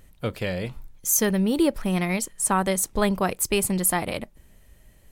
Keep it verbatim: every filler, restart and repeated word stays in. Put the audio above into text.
Okay. So the media planners saw this blank white space and decided,